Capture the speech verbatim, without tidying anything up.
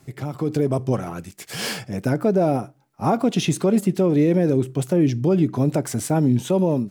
kako treba poraditi. E, tako da, ako ćeš iskoristiti to vrijeme da uspostaviš bolji kontakt sa samim sobom,